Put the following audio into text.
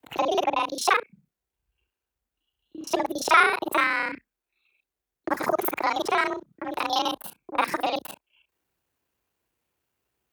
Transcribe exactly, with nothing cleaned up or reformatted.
כללי לגבי הגישה, שמקדישה את הנוכחות הסקרנית שלנו, המתעניינת והחברית.